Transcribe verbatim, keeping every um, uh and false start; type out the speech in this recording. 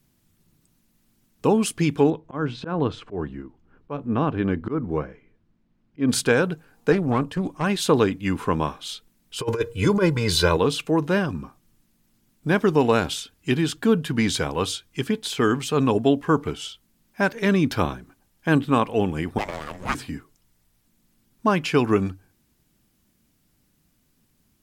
Those people are zealous for you, but not in a good way. Instead, they want to isolate you from us, so that you may be zealous for them. Nevertheless, it is good to be zealous if it serves a noble purpose, at any time, and not only when I am with you. My children,